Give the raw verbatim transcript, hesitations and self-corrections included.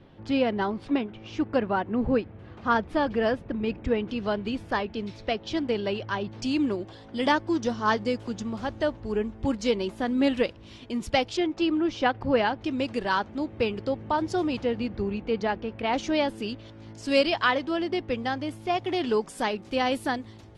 जे announcement शुक्रवार नूं हुई। हादसाग्रस्त मिग इक्कीस ਦੀ ਸਾਈਟ ਇੰਸਪੈਕਸ਼ਨ ਦੇ ਲਈ ਆਈ ਟੀਮ ਨੂੰ ਲੜਾਕੂ ਜਹਾਜ਼ ਦੇ ਕੁਝ ਮਹੱਤਵਪੂਰਨ ਪੁਰਜੇ ਨਹੀਂ ਸਨ ਮਿਲ ਰਹੇ। ਇੰਸਪੈਕਸ਼ਨ ਟੀਮ ਨੂੰ ਸ਼ੱਕ ਹੋਇਆ ਕਿ ਮਿਗ ਰਾਤ ਨੂੰ ਪਿੰਡ ਤੋਂ ਪੰਜ ਸੌ ਮੀਟਰ ਦੀ ਦੂਰੀ ਤੇ ਜਾ ਕੇ ਕ੍ਰੈਸ਼ ਹੋਇਆ ਸੀ। ਸਵੇਰੇ ਆਲੇ ਦੁਆਲੇ ਦੇ ਪਿੰਡਾਂ ਦੇ ਸੈਂਕੜੇ ਲੋਕ ਸਾਈਟ ਤੇ ਆਏ ਸਨ।